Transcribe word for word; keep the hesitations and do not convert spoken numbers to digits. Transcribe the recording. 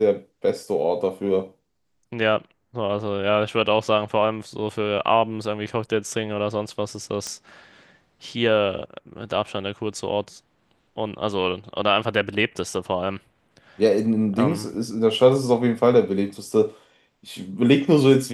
der beste Ort dafür. Ja, so, also ja, ich würde auch sagen, vor allem so für abends irgendwie Cocktails trinken oder sonst was ist das hier mit Abstand der coolste Ort. Und also, oder einfach der belebteste vor allem. Ja, in, in Dings Ähm, ist, in der Stadt ist es auf jeden Fall der beliebteste. Ich überlege nur so jetzt,